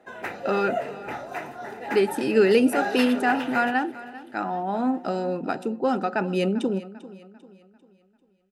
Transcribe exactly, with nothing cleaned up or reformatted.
Ờ, để chị gửi link Shopee cho, ngon lắm. Có ở ở Trung Quốc còn có cả miến trùng